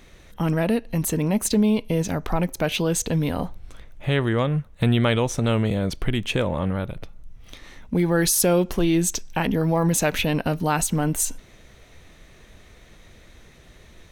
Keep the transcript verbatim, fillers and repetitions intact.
On Reddit and sitting next to me is our product specialist, Emil. Hey everyone, and you might also know me as Pretty Chill on Reddit. We were so pleased at your warm reception of last month's